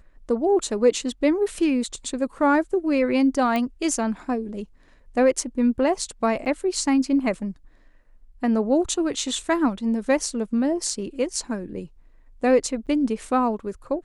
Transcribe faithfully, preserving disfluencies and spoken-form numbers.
The water which has been refused to the cry of the weary and dying is unholy, though it had been blessed by every saint in heaven. And the water which is found in the vessel of mercy is holy, though it had been defiled with corruption.